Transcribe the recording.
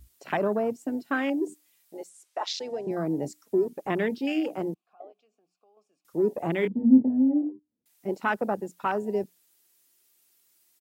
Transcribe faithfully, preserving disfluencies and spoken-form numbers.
tidal wave sometimes, and especially when you're in this group energy, and colleges and schools is group energy, and talk about this positive